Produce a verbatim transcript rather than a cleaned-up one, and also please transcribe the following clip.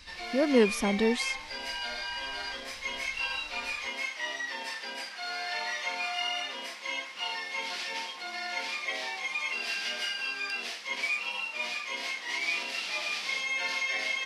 Your move, Saunders.